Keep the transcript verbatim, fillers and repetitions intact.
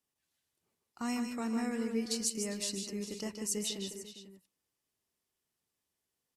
Iron primarily reaches the ocean through the deposition of